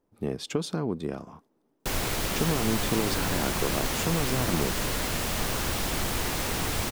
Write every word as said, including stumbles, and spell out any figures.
Dnes, čo sa udialo? Čo ma nutilo zareagovať? Čo ma zarmútilo?